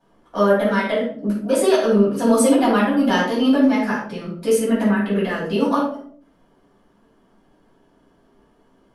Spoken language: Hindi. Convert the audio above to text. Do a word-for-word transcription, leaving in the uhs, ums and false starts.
और टमाटर, वैसे अ, समोसे में टमाटर कोई डालता नहीं है बट मैं खाती हूँ तो इसलिए मैं टमाटर भी डालती हूँ। और